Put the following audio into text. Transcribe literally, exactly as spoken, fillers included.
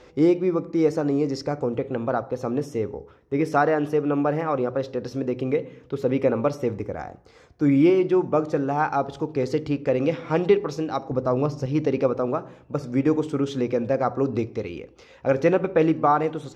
एक भी व्यक्ति ऐसा नहीं है जिसका कॉन्टैक्ट नंबर आपके सामने सेव हो। देखिए सारे अनसेव नंबर हैं और यहाँ पर स्टेटस में देखेंगे तो सभी का नंबर सेव दिख रहा है। तो ये जो बग चल रहा है आप इसको कैसे ठीक करेंगे हंड्रेड परसेंट आपको बताऊंगा, सही तरीका बताऊंगा। बस वीडियो को शुरू से लेकर अंत तक आप लोग देखते रहिए। अगर चैनल पर पहली बार है तो